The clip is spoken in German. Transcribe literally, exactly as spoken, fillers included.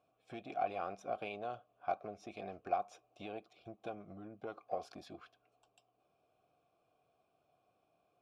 Für die Allianz Arena hat man sich einen Platz direkt hinterm Mühlenberg ausgesucht.